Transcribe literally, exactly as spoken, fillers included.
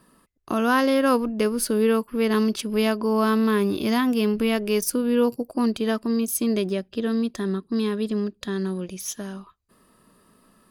Olwaleero obudde busuubirwa okubeera mu kibuyaga ow'amaanyi era ng'embuyaga esuubirwa okukuntira ku misinde gya kilomita makumi abiri mu ttaano buli ssaawa.